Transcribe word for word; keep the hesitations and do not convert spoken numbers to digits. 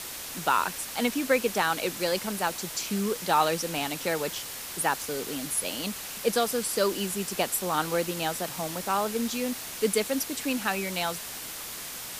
box. And if you break it down, it really comes out to two dollars a manicure, which is absolutely insane. It's also so easy to get salon-worthy nails at home with Olive and June. The difference between how your nails